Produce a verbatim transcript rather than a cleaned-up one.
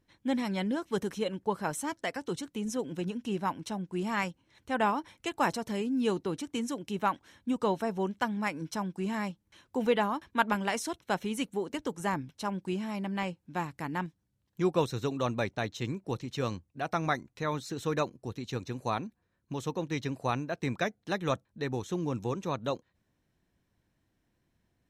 Ngân hàng Nhà nước vừa thực hiện cuộc khảo sát tại các tổ chức tín dụng về những kỳ vọng trong quý hai. Theo đó, kết quả cho thấy nhiều tổ chức tín dụng kỳ vọng nhu cầu vay vốn tăng mạnh trong quý hai. Cùng với đó, mặt bằng lãi suất và phí dịch vụ tiếp tục giảm trong quý hai năm nay và cả năm. Nhu cầu sử dụng đòn bẩy tài chính của thị trường đã tăng mạnh theo sự sôi động của thị trường chứng khoán. Một số công ty chứng khoán đã tìm cách lách luật để bổ sung nguồn vốn cho hoạt động.